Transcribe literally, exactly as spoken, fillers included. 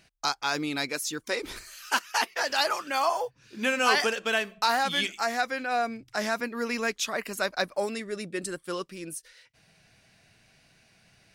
I, I mean, I guess you're famous. I, I don't know. No, no, no. I, but but I'm. I haven't. You... I haven't. Um. I haven't really like tried because I've I've only really been to the Philippines